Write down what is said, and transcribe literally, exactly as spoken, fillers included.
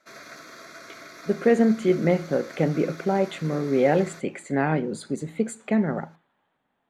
The presented method can be applied to more realistic scenarios with a fixed camera.